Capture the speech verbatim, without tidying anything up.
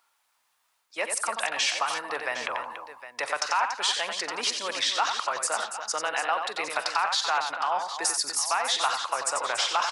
Jetzt kommt eine spannende Wendung. Der Vertrag beschränkte nicht nur die Schlachtkreuzer, sondern erlaubte den Vertragsstaaten auch, bis zu zwei Schlachtkreuzer oder Schlacht